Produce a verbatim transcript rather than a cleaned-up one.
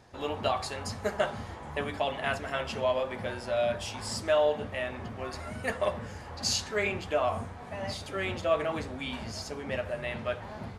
Little dachshund that we called an asthma hound chihuahua because uh, she smelled and was, you know, just a strange dog. Really? Strange dog and always wheezed, so we made up that name. But